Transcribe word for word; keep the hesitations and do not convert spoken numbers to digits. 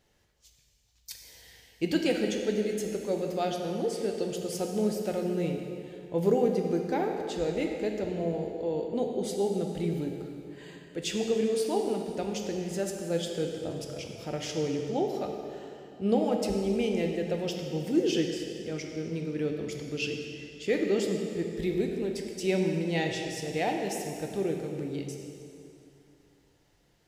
И тут я хочу поделиться такой вот важной мыслью о том, что с одной стороны, вроде бы как человек к этому, ну, условно привык. Почему говорю условно? Потому что нельзя сказать, что это, там, скажем, хорошо или плохо, но, тем не менее, для того, чтобы выжить, я уже не говорю о том, чтобы жить, человек должен привыкнуть к тем меняющимся реальностям, которые как бы есть.